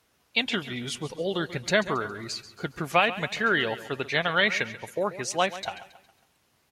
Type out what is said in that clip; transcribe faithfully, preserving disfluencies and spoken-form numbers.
Interviews with older contemporaries could provide material for the generation before his lifetime.